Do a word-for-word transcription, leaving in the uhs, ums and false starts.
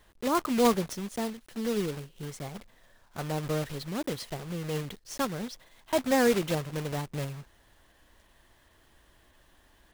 Locke Morganson sounded familiarly, he said. A member of his mother's family, named Summers, had married a gentleman of that name.